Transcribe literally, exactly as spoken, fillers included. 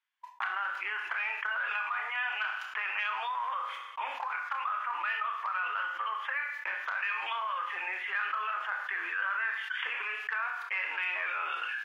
A las diez treinta de la mañana tenemos un cuarto más o menos para las doce. Estaremos iniciando las actividades cívicas en el